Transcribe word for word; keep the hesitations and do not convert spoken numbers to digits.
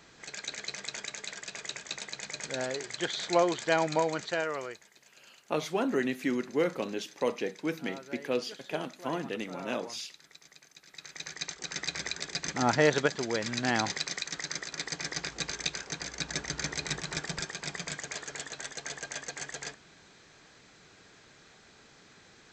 Uh, it just slows down momentarily. I was wondering if you would work on this project with me, uh, because I can't find anyone else. Ah, here's a bit of wind now.